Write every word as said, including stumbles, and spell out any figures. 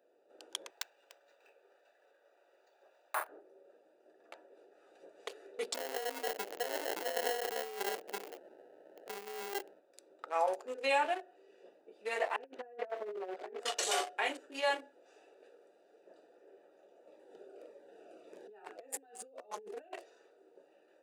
brauchen werde. Ich werde einen Teil davon einfach mal einfrieren. Ja, erstmal so auf den Grill.